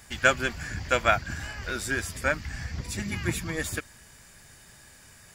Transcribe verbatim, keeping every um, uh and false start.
i dobrym towarzystwem. Chcielibyśmy jeszcze